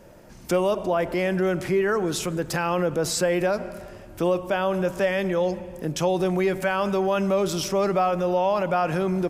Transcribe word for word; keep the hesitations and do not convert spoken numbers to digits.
Philip, like Andrew and Peter, was from the town of Bethsaida. Philip found Nathanael and told him, "We have found the one Moses wrote about in the law and about whom the